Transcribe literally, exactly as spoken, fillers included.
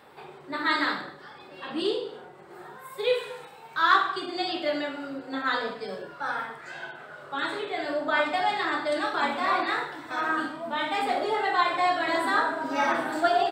नहाना, अभी सिर्फ आप कितने लीटर में नहा लेते हो? पाँच पाँच लीटर में। वो बाल्टा में नहाते हो ना, बाल्टा है ना? हाँ। बाल्टा, जब भी हमें बाल्टा है बड़ा सा, वो एक